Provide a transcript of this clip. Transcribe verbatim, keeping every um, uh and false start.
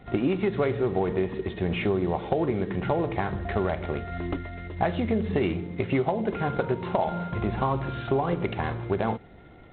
The easiest way to avoid this is to ensure you are holding the controller cap correctly. As you can see, if you hold the cap at the top, it is hard to slide the cap without